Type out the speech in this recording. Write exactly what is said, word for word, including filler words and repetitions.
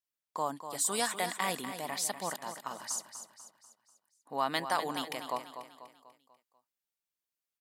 Koon ja sujahdan äidin perässä portaat alas. Huomenta, unikeko.